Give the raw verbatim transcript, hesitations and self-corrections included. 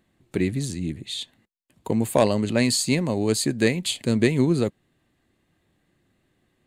previsíveis. Como falamos lá em cima, o Ocidente também usa